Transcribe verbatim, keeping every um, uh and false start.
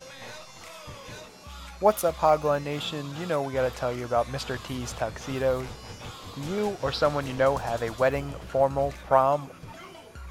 What's up, Hogline Nation? You know we gotta tell you about Mister T's Tuxedos. Do you or someone you know have a wedding, formal, prom,